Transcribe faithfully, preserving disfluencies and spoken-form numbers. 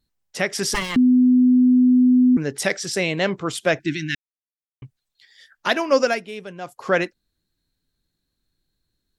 Texas A and M, from the Texas A and M perspective in that, I don't know that I gave enough credit